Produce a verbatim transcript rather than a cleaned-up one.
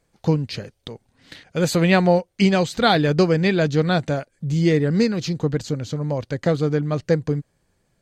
concetto. Adesso veniamo in Australia, dove nella giornata di ieri almeno cinque persone sono morte a causa del maltempo